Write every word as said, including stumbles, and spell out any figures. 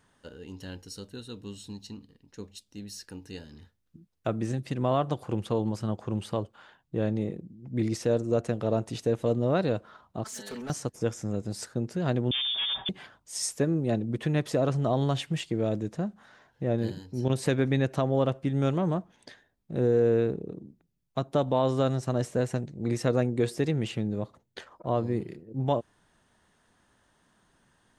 internette satıyorsa bu sizin için çok ciddi bir sıkıntı yani. Ya bizim firmalar da kurumsal olmasına kurumsal. Yani bilgisayarda zaten garanti işleri falan da var ya. Aksi türlü nasıl Evet. satacaksın zaten sıkıntı. Hani bu sistem yani bütün hepsi arasında anlaşmış gibi adeta. Yani Evet. bunun sebebini tam olarak bilmiyorum ama e, hatta bazılarını sana istersen bilgisayardan göstereyim mi şimdi bak. Abi Olur.